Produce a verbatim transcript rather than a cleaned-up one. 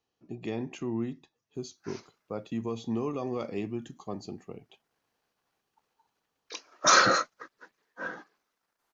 began to read his book, but he was no longer able to concentrate.